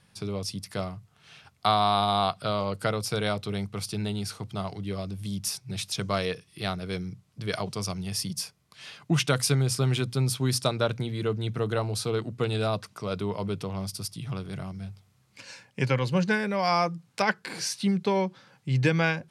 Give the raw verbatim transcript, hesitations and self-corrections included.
dvacítka a uh, karoceria Touring prostě není schopná udělat víc, než třeba je, já nevím, dvě auta za měsíc. Už tak si myslím, že ten svůj standardní výrobní program museli úplně dát k ledu, aby tohle to stíhali vyrábět. Je to rozmožné, no a tak s tímto jdeme